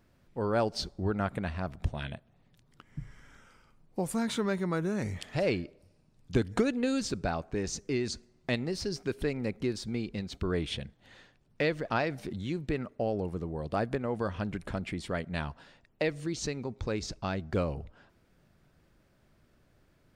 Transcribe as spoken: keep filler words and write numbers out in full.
or else we're not going to have a planet. Well, thanks for making my day. Hey, the good news about this is, and this is the thing that gives me inspiration. Every, I've, you've been all over the world. I've been over one hundred countries right now. Every single place I go,